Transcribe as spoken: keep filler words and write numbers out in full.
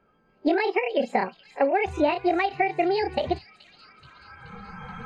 You might hurt yourself, or worse yet, you might hurt the meal ticket.